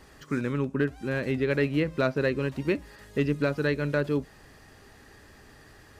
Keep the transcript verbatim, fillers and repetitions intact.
খুলে নেবেন। উপরের এই জায়গাটায় গিয়ে প্লাসের আইকনে টিপে এই যে প্লাসের আইকনটা আছে